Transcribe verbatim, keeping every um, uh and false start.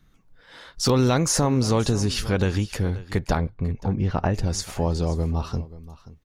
So langsam sollte sich Friederike Gedanken um ihre Altersvorsorge machen.